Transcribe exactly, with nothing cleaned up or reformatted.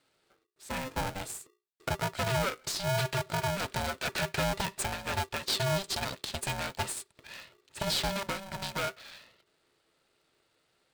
成功です。ここからは新型コロナとの戦いで紡がれたひみつの絆です。最初の番組は